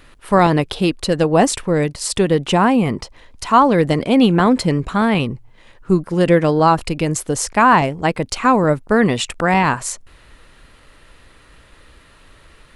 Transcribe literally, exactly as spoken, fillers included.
For on a cape to the westward stood a giant, taller than any mountain pine, who glittered aloft against the sky like a tower of burnished brass.